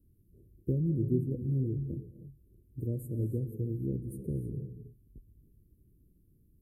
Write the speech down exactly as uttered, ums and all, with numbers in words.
permis le développement urbain grâce à la gare ferroviaire du Scazé.